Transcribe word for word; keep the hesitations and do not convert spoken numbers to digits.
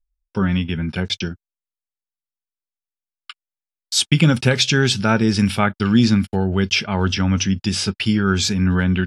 for any given texture. Speaking of textures, that is in fact the reason for which our geometry disappears in rendered